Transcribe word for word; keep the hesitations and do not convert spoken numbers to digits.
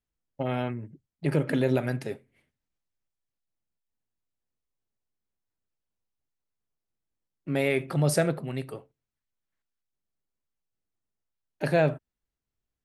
Am, yo creo que leer la mente. Me, como sea, me comunico. Ajá,